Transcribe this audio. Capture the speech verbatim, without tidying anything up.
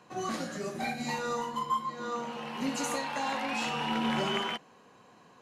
Muda de opinião, vinte centavos.